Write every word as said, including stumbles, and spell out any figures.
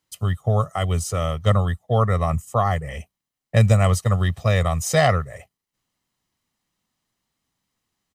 record. I was uh, going to record it on Friday, and then I was going to replay it on Saturday.